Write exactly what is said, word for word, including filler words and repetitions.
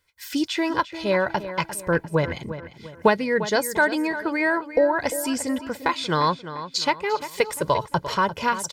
featuring a pair of expert women. Whether you're just starting your career or a seasoned professional, check out Fixable, a podcast